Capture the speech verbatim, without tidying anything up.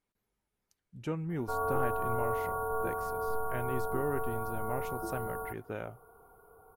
John Mills died in Marshall, Texas, and is buried in the Marshall Cemetery there.